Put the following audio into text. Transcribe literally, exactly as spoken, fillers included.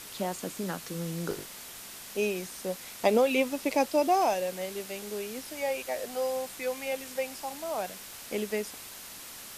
que é assassinato no inglês. Isso. Aí no livro fica toda hora, né? Ele vendo isso, e aí no filme eles veem só uma hora. Ele vê só